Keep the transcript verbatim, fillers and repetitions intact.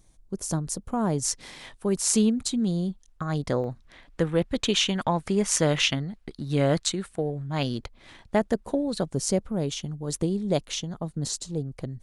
with some surprise, for it seemed to me idle, the repetition of the assertion heretofore made, that the cause of the separation was the election of Mister Lincoln.